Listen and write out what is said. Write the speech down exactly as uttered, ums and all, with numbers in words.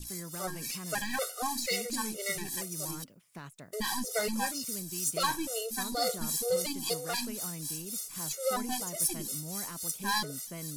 for your relevant candidates, so you can reach the people you want faster. According to Indeed data, sponsored jobs posted directly on Indeed have forty-five percent more applications than